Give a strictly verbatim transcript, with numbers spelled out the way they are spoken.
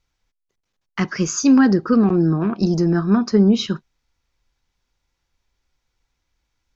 Après six mois de commandement, il demeure maintenu sur